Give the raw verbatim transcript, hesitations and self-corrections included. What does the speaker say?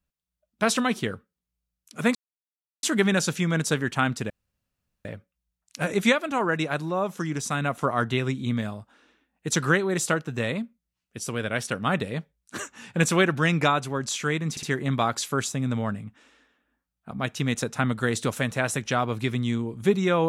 Pastor Mike here. Thanks for giving us a few minutes of your time today. Uh, if you haven't already, I'd love for you to sign up for our daily email. It's a great way to start the day. It's the way that I start my day. And it's a way to bring God's word straight into your inbox first thing in the morning. Uh, my teammates at Time of Grace do a fantastic job of giving you video